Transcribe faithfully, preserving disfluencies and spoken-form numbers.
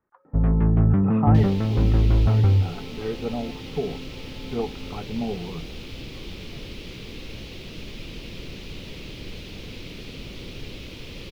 At the highest point in Carrickfergus there is an old fort built by the Moors.